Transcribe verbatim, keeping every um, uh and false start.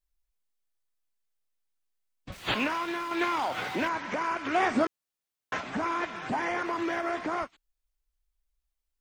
No, no, no. Not God bless America. God damn America.